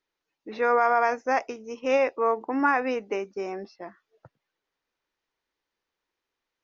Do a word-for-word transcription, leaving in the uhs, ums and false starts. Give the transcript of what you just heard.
Vyobababaza igihe boguma bidegemvya.